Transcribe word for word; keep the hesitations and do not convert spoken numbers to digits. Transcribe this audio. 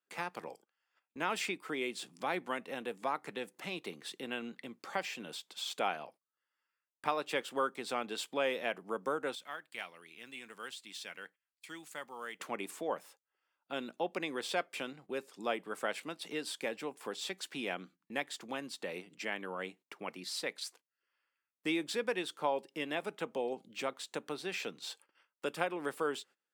capital. Now she creates vibrant and evocative paintings in an impressionist style. Palachek's work is on display at Roberta's Art Gallery in the University Center through February twenty-fourth. An opening reception with light refreshments is scheduled for six p.m. next Wednesday, January twenty-sixth. The exhibit is called Inevitable Juxtapositions. The title refers